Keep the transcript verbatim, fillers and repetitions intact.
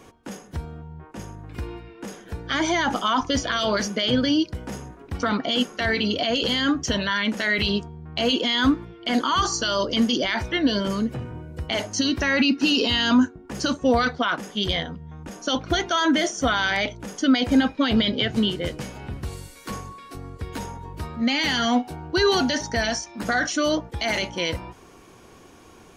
I have office hours daily from eight thirty a m to nine thirty a m and also in the afternoon at two thirty p m to four o'clock p m So click on this slide to make an appointment if needed. Now we will discuss virtual etiquette.